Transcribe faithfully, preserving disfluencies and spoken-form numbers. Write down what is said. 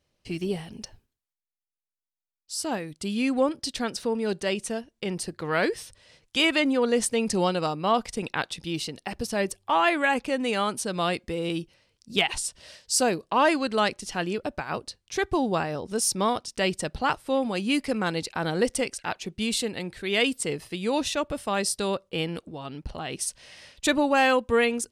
to the end. So, do you want to transform your data into growth? Given you're listening to one of our marketing attribution episodes, I reckon the answer might be yes. So I would like to tell you about Triple Whale, the smart data platform where you can manage analytics, attribution and creative for your Shopify store in one place. Triple Whale brings